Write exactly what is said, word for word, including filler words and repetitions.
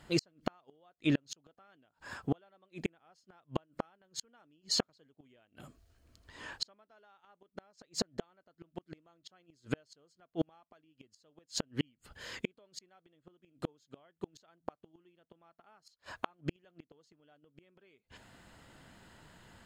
isang tao at ilang sugatan. Wala namang itinaas na banta ng tsunami sa kasalukuyan. Samantala, abot na sa one hundred thirty-five Chinese vessels na pumapaligid sa Whitsun Reef. Ito ang sinabi ng Philippine Coast Guard kung saan patuloy na tumataas ang bilang nito simula Nobyembre.